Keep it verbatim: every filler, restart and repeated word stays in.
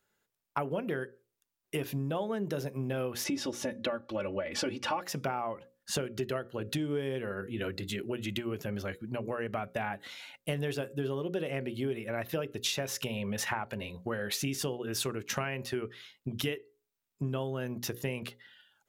I wonder if Nolan doesn't know Cecil sent Darkblood away. So he talks about, so did Darkblood do it? Or, you know, did you, what did you do with him? He's like, don't worry about that. And there's a, there's a little bit of ambiguity. And I feel like the chess game is happening where Cecil is sort of trying to get Nolan to think,